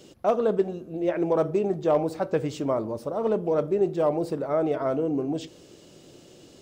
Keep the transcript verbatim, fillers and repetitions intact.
اغلب يعني مربين الجاموس حتى في شمال مصر، اغلب مربين الجاموس الان يعانون من مشكله